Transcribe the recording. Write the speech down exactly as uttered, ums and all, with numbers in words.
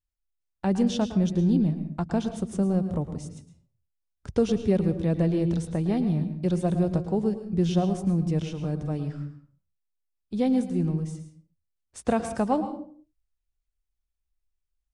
Один шаг между ними окажется целая пропасть. Кто же первый преодолеет расстояние и разорвет оковы, безжалостно удерживая двоих? Я не сдвинулась. Страх сковал?